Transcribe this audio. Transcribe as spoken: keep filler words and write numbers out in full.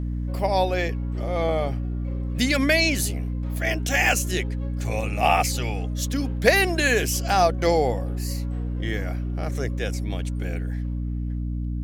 Call it, uh, the amazing, fantastic, colossal, stupendous outdoors. Yeah, I think that's much better.